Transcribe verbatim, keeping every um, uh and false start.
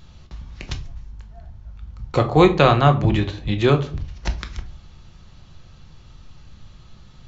какой то она будет идет